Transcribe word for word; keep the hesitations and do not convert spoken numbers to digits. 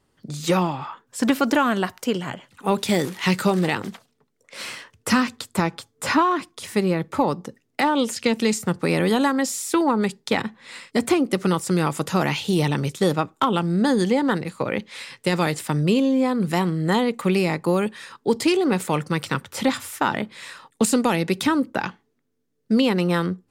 Ja. Så du får dra en lapp till här. Okej, här kommer den. Tack, tack, tack för er podd. Älskar att lyssna på er och jag lär mig så mycket. Jag tänkte på något som jag har fått höra hela mitt liv av alla möjliga människor. Det har varit familjen, vänner, kollegor och till och med folk man knappt träffar och som bara är bekanta. Meningen,